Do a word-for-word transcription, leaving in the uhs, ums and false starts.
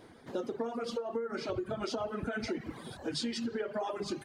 that the province of Alberta shall become a sovereign country and cease to be a province of